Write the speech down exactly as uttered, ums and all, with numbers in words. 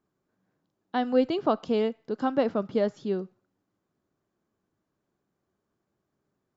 I'm waiting for Cale to come back from Peirce Hill